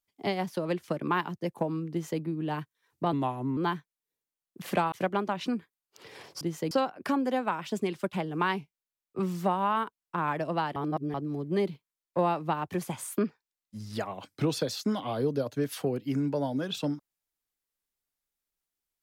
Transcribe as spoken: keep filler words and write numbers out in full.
Jeg så vel for meg at det kom disse gule bananene fra, fra plantasjen. Så, disse, så kan dere være så snill fortelle meg, hva er det å være bananmodner, og hva er prosessen? Ja, prosessen er jo det at vi får inn bananer som